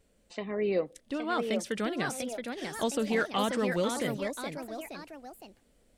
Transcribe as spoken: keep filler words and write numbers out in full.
How are you? Doing well. Thanks for joining us. Thanks for joining us. Also here, Audra Wilson. Audra Wilson.